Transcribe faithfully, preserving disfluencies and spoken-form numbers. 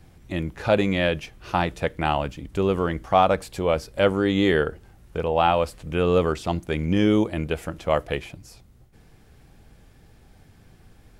in cutting-edge, high technology, delivering products to us every year that allow us to deliver something new and different to our patients.